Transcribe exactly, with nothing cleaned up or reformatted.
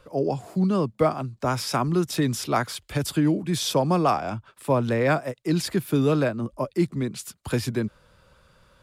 over hundrede børn, der er samlet til en slags patriotisk sommerlejr for at lære at elske fædrelandet og ikke mindst præsident.